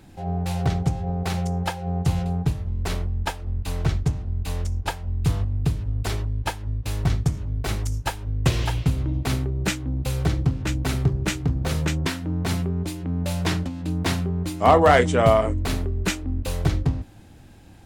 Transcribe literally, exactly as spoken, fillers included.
All right, y'all.